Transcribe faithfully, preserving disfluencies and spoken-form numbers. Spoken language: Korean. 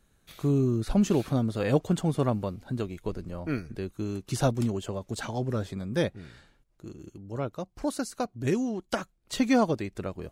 그 사무실 오픈하면서 에어컨 청소를 한번 한 적이 있거든요. 음. 근데 그 기사분이 오셔갖고 작업을 하시는데 음. 그 뭐랄까 프로세스가 매우 딱 체계화가 돼 있더라고요.